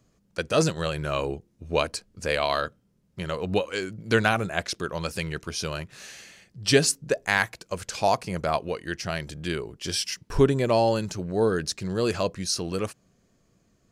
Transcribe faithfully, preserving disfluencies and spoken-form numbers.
that doesn't really know what they are, you know, what, they're not an expert on the thing you're pursuing. Just the act of talking about what you're trying to do, just putting it all into words can really help you solidify